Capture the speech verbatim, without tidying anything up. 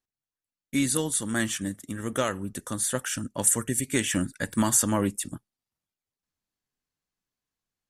He is also mentioned in regard with the construction of fortifications at Massa Marittima.